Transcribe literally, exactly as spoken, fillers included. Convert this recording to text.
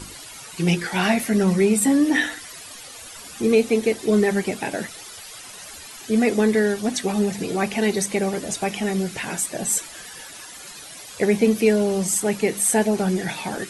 You may cry for no reason. You may think it will never get better. You might wonder, what's wrong with me? Why can't I just get over this? Why can't I move past this? Everything feels like it's settled on your heart.